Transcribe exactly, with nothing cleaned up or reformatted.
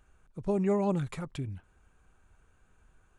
"Upon your honour, Captain."